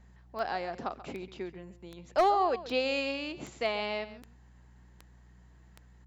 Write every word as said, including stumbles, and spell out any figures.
What are your top three children's names? Oh, Jay, Sam.